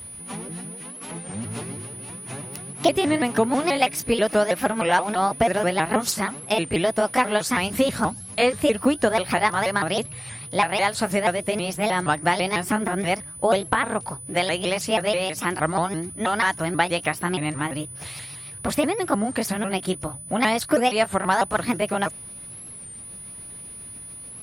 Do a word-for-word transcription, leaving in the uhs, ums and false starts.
¿Qué tienen en común el expiloto de Fórmula uno Pedro de la Rosa, el piloto Carlos Sainz hijo, el circuito del Jarama de Madrid, la Real Sociedad de Tenis de la Magdalena Santander o el párroco de la iglesia de San Ramón Nonato en Vallecas, también en Madrid? Pues tienen en común que son un equipo, una escudería formada por gente con